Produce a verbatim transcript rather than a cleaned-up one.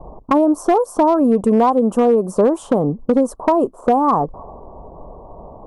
I am so sorry you do not enjoy exertion. It is quite sad.